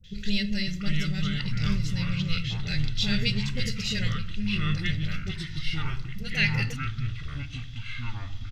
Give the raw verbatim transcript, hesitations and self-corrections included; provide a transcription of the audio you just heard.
klienta jest bardzo ważna i to on jest najważniejszy, tak? Trzeba wiedzieć, po co to się robi. Mhm, tak naprawdę. No tak, to...